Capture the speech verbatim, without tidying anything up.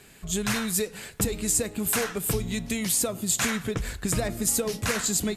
You lose it. Take a second thought before you do something stupid, cause life is so precious. Make